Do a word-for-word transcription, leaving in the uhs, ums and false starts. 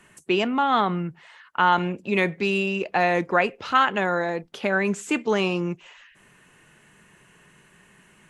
be a mum, um, you know, be a great partner, a caring sibling.